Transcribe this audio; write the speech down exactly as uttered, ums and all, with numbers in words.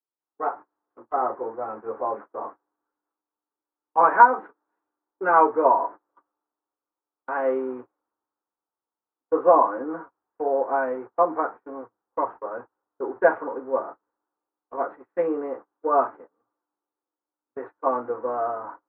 wrap the paracord around your father's son. I have now got a design for a pump action crossbow that will definitely work. I've actually seen it working, this kind of uh,